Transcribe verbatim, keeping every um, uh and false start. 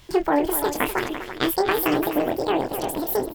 To inform the stage by flying, asking by signs if we were the area visitors they had seen.